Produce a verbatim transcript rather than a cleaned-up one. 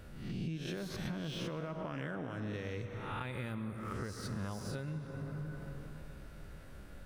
He just kind of showed up on air one day. I am Chris Nelson.